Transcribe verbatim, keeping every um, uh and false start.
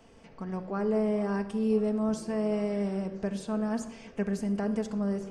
Con lo cual eh, aquí vemos eh, personas, representantes, como decía,